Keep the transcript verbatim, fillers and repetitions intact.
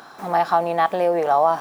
ทำไมคราวนี้นัดเร็วอีกแล้วอะ